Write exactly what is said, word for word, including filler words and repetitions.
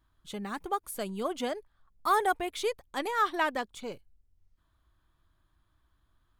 રચનાત્મક સંયોજન અનપેક્ષિત અને આહ્લાદક છે.